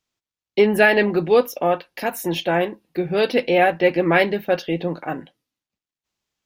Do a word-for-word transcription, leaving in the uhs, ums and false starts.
In seinem Geburtsort Katzenstein gehörte er der Gemeindevertretung an.